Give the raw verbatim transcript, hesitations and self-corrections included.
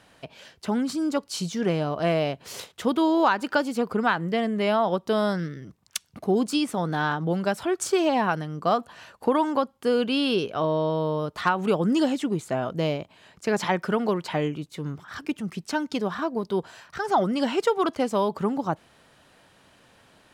정신적 지주래요. 예. 저도 아직까지 제가 그러면 안 되는데요. 어떤 고지서나 뭔가 설치해야 하는 것, 그런 것들이 어, 다 우리 언니가 해주고 있어요. 네, 제가 잘 그런 거를 잘 좀 하기 좀 귀찮기도 하고, 또 항상 언니가 해줘 버릇해서 그런 것 같아요.